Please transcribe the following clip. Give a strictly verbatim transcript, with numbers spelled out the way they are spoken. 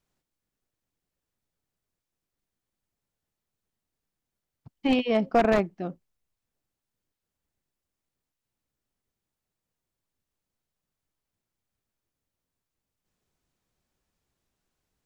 Sí, es correcto.